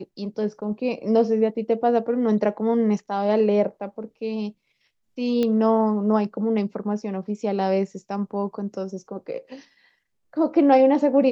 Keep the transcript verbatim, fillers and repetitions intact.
y entonces como que, no sé si a ti te pasa, pero uno entra como en un estado de alerta porque sí, no, no hay como una información oficial a veces tampoco, entonces como que, como que no hay una seguridad